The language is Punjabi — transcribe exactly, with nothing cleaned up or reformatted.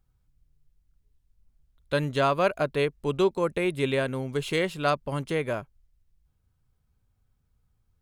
ਤੰਜਾਵਰ ਅਤੇ ਪੁਦੁਕੋਟਈ ਜ਼ਿਲ੍ਹਿਆਂ ਨੂੰ ਵਿਸ਼ੇਸ਼ ਲਾਭ ਪਹੁੰਚੇਗਾ।